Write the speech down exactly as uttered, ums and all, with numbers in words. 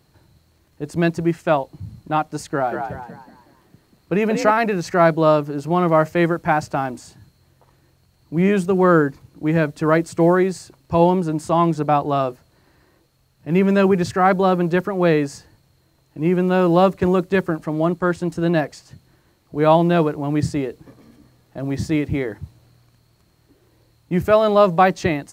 It's meant to be felt, not described. But even trying to describe love is one of our favorite pastimes. We use the word. We have to write stories, poems, and songs about love. And even though we describe love in different ways, and even though love can look different from one person to the next, we all know it when we see it, and we see it here. You fell in love by chance.